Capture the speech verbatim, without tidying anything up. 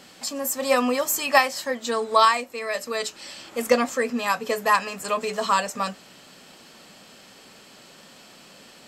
watching this video, and we'll see you guys for July favorites, which is gonna freak me out because that means it'll be the hottest month